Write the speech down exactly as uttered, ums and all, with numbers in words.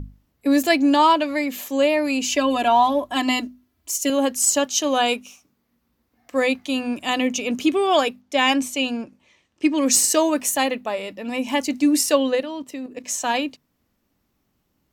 it was like not a very flary show at all, and it still had such a like breaking energy, and people were like dancing. People were so excited by it, and they had to do so little to excite.